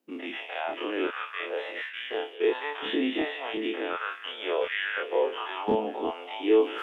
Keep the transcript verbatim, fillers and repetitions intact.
di teatro della violenza, per esempio significa Dio, il rapporto dell'uomo con Dio